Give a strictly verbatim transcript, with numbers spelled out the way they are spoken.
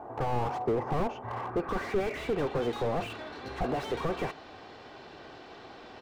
Το στήθος, είκοσι έξι είναι ο κωδικός, φανταστικό κι αυτό.